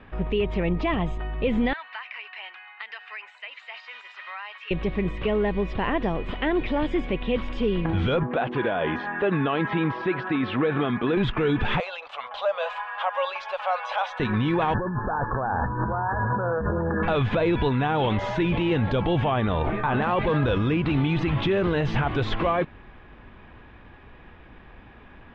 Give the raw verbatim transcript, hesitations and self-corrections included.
for theatre and jazz is now back open and offering safe sessions at a variety of different skill levels for adults and classes for kids too. The Batterdays, the nineteen sixties rhythm and blues group hailing from Plymouth, have released a fantastic new album, Backlash. Available now on C D and double vinyl, an album that leading music journalists have described